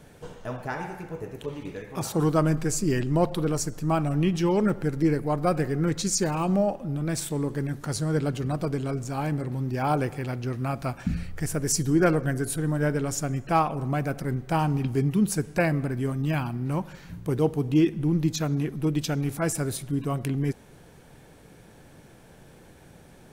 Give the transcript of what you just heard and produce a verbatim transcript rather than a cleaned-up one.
È un carico che potete condividere con Assolutamente altri. Sì, è il motto della settimana ogni giorno, è per dire guardate che noi ci siamo, non è solo che in occasione della giornata dell'Alzheimer mondiale, che è la giornata che è stata istituita dall'Organizzazione Mondiale della Sanità ormai da trenta anni, il ventuno settembre di ogni anno, poi dopo undici anni, dodici anni fa è stato istituito anche il mese